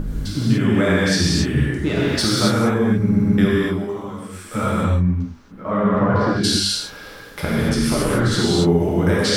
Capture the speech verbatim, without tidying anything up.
new awareness is new. Yeah. So it's like when Neil um, our writers came into focus or, or X